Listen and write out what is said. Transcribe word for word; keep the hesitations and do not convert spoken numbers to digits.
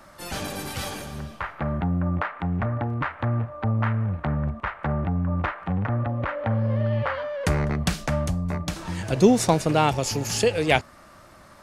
Het doel van vandaag was ja,